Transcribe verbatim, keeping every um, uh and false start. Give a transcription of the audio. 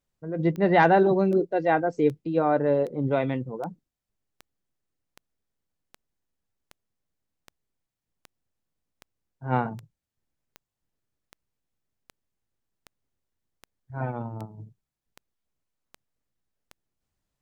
मतलब जितने ज्यादा लोग होंगे उतना ज्यादा सेफ्टी और एंजॉयमेंट होगा। हाँ हाँ